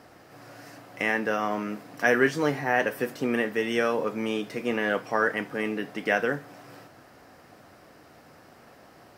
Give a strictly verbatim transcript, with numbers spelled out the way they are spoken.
And um, I originally had a fifteen minute video of me taking it apart and putting it together.